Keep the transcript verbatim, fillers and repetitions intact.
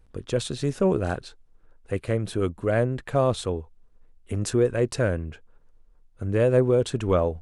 But just as he thought that, they came to a grand castle. Into it they turned, and there they were to dwell.